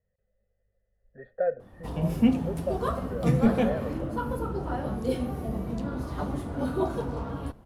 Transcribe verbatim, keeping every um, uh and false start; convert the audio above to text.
Les stades suivants.